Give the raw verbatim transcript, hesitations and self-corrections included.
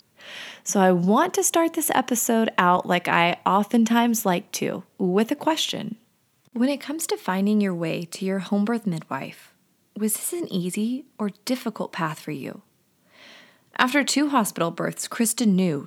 So I want to start this episode out like I oftentimes like to, with a question. When it comes to finding your way to your home birth midwife, was this an easy or difficult path for you? After two hospital births, Kristen knew